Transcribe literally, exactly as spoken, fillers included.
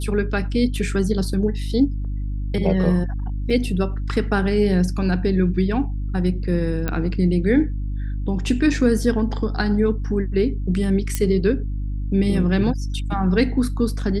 sur le paquet, tu choisis la semoule fine. Et euh, D'accord. après, tu dois préparer euh, ce qu'on appelle le bouillon avec, euh, avec les légumes. Donc, tu peux choisir entre agneau, poulet ou bien mixer les deux. Mais vraiment, Mhm. si tu fais un vrai couscous traditionnel,